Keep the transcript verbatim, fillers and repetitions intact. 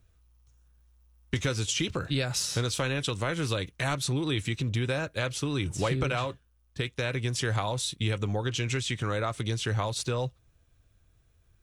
Because it's cheaper. Yes. And his financial advisor's like, absolutely, if you can do that, absolutely. It's Wipe huge. it out, take that against your house. You have the mortgage interest you can write off against your house still.